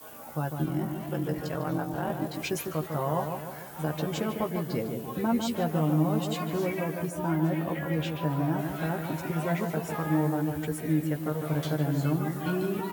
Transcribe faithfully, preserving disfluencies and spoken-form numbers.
Dokładnie. Będę chciała naprawić wszystko to, za czym się opowiedzieli. Mam świadomość, było to opisane w obwieszczeniach, tak, i w tych zarzutach sformułowanych przez inicjatorów referendum i